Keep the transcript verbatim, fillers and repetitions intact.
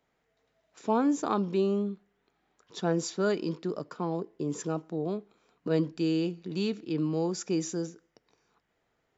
funds are being transferred into accounts in Singapore when they leave in most cases